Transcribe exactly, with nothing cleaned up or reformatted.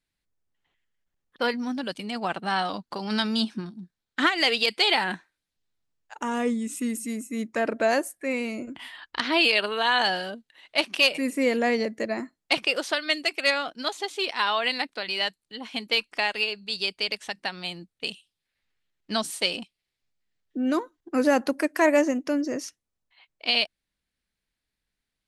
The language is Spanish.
Todo el mundo lo tiene guardado con uno mismo. Ah, la billetera. Ay, sí, sí, sí, tardaste. Ay, verdad. Es que, Sí, sí, es la billetera. es que usualmente creo, no sé si ahora en la actualidad la gente cargue billetera exactamente. No sé. ¿No? O sea, ¿tú qué cargas entonces?